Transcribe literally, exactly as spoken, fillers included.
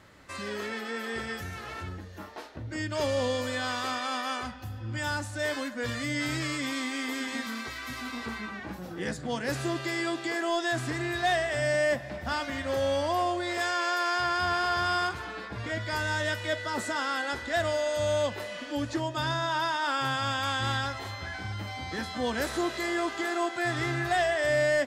Mi novia me hace muy feliz y es por eso que yo quiero decirle a mi novia que cada día que pasa la quiero mucho más. Es por eso que yo quiero pedirle